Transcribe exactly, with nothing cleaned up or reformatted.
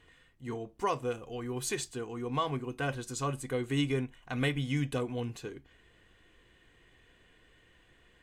your brother or your sister or your mum or your dad has decided to go vegan and maybe you don't want to.